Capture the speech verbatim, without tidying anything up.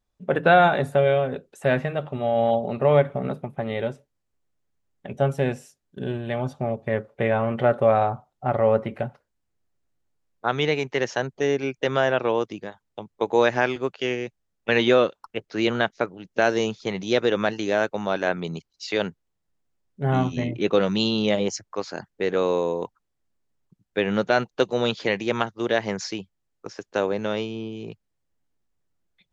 Ahorita estoy, estoy haciendo como un rover con unos compañeros. Entonces le hemos como que pegado un rato a, a robótica. Ah, mira qué interesante el tema de la robótica. Tampoco es algo que, bueno, yo estudié en una facultad de ingeniería, pero más ligada como a la administración Ah, y, ok. y economía y esas cosas, pero, pero no tanto como ingeniería más duras en sí. Entonces está bueno ahí